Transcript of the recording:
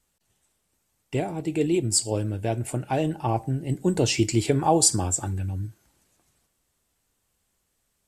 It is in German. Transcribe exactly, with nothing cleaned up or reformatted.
Derartige Lebensräume werden von allen Arten in unterschiedlichem Ausmaß angenommen.